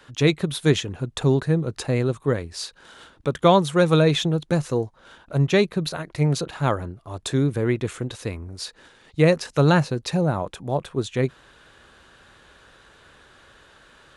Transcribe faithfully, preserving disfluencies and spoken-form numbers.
Jacob's vision had told him a tale of grace, but God's revelation at Bethel and Jacob's actings at Haran are two very different things. Yet the latter tell out what was Jacob.